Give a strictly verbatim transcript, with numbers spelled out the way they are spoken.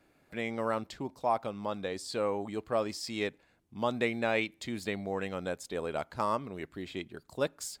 happening around two o'clock on Monday, so you'll probably see it Monday night, Tuesday morning on nets daily dot com, and we appreciate your clicks.